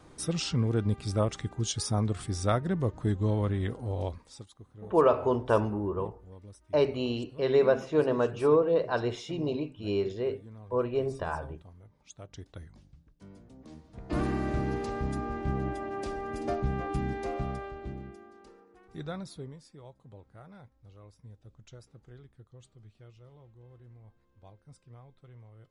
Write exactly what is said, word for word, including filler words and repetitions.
Sršen, urednik izdavačke kuće Sandorf iz Zagreba, koji govori o srpsko-hrvatskom... Cupola con tamburo è di elevazione maggiore alle simili chiese orientali. Šta čitaju? I danas u emisiji Oko Balkana, nažalost nije tako česta prilika kao što bih ja želao, govorimo o balkanskim autorima,